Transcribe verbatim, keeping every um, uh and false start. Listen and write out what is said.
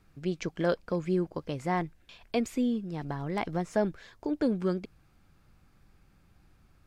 vì trục lợi câu view của kẻ gian. em xê nhà báo Lại Văn Sâm cũng từng vướng